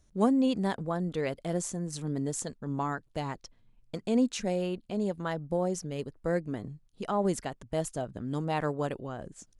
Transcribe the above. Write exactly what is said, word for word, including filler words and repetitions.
One need not wonder at Edison's reminiscent remark that, in any trade any of my boys made with Bergman, he always got the best of them, no matter what it was.